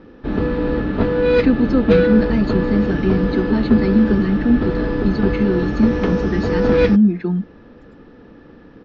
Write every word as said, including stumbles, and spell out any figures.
这部作品中的爱情三角恋就发生在英格兰中部的一座只有一间房子的狭小公寓中。